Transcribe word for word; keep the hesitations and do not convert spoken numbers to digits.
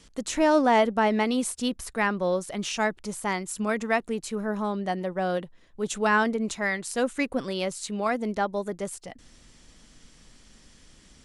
The trail led by many steep scrambles and sharp descents more directly to her home than the road, which wound and turned so frequently as to more than double the distance.